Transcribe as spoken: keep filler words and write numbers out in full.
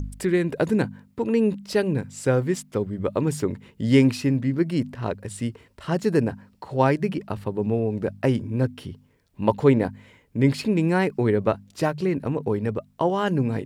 Restaurant ꯑꯗꯨꯅ ꯄꯨꯛꯅꯤꯡ ꯆꯪꯅ ꯁꯔꯚꯤꯁ ꯇꯧꯕꯤꯕ ꯑꯃꯁꯨꯡ ꯌꯦꯡꯁꯤꯟꯕꯤꯕꯒꯤ ꯊꯥꯛ ꯑꯁꯤ ꯊꯥꯖꯗꯅ ꯈ꯭ꯋꯥꯏꯗꯒꯤ ꯑꯐꯕ ꯃꯑꯣꯡꯗ ꯑꯩ ꯉꯛꯈꯤ ꯫ ꯃꯈꯣꯏꯅ ꯅꯤꯡꯁꯤꯡꯅꯤꯡꯉꯥꯏ ꯑꯣꯏꯔꯕ ꯆꯥꯛꯂꯦꯟ ꯑꯃ ꯑꯣꯏꯅꯕ ꯑꯋꯥ-ꯅꯨꯡꯉꯥꯏ